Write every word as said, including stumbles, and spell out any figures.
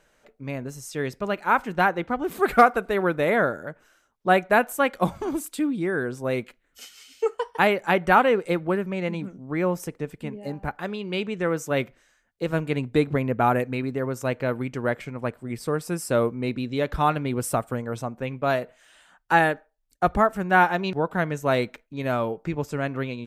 man, this is serious. But like after that, they probably forgot that they were there. Like that's like almost two years. Like I I doubt it, it would have made any real significant yeah. impact. I mean, maybe there was like, if I'm getting big brained about it, maybe there was like a redirection of like resources. So maybe the economy was suffering or something. But uh, apart from that, I mean, war crime is like, you know, people surrendering and